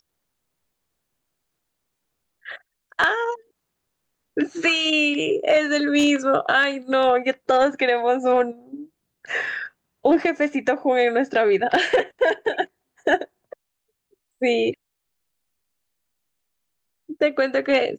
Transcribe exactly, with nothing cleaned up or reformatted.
Ah, sí, es el mismo. Ay, no, que todos queremos un, un jefecito joven en nuestra vida. Sí, te cuento que